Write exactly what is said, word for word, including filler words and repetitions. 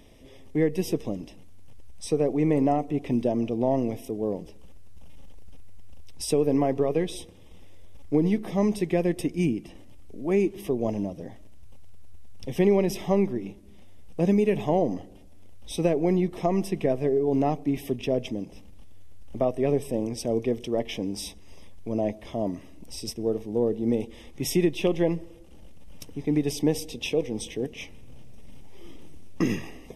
We are disciplined so that we may not be condemned along with the world. So then, my brothers, when you come together to eat, wait for one another. If anyone is hungry, let him eat at home, so that when you come together, it will not be for judgment. About the other things, I will give directions when I come. This is the word of the Lord. You may be seated, children. You can be dismissed to Children's Church.